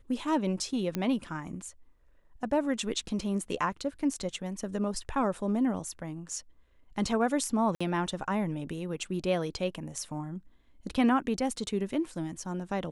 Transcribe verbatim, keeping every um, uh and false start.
We have in tea of many kinds, a beverage which contains the active constituents of the most powerful mineral springs, and however small the amount of iron may be which we daily take in this form, it cannot be destitute of influence on the vital